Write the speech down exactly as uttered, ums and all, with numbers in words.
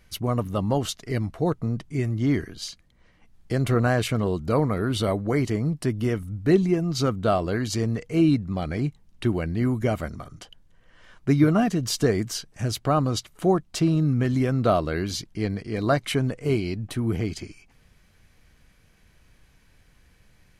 is one of the most important in years. International donors are waiting to give billions of dollars in aid money to a new government. The United States has promised fourteen million dollars in election aid to Haiti.